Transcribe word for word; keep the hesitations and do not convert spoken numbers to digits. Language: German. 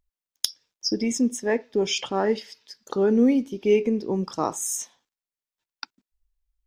Zu diesem Zweck durchstreift Grenouille die Gegend um Grasse.